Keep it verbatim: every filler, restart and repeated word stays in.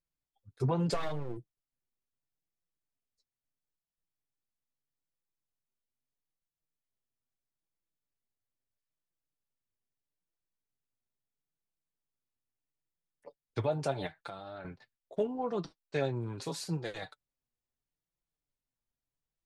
두 번장, 두 번장이 약간 콩으로 된 소스인데